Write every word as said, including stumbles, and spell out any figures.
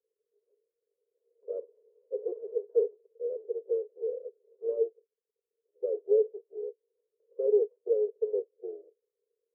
But, but this is important, and I'm going to go into a, a slight digression here, try to explain some of the